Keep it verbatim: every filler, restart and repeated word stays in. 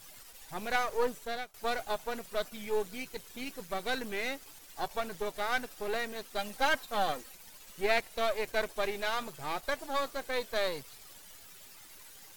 हमरा ओहि सड़क पर अपन प्रतियोगी के ठीक बगल में अपन दुकान खोले में शंका छल, किएक तऽ एकर परिणाम घातक भऽ सकैत अछि।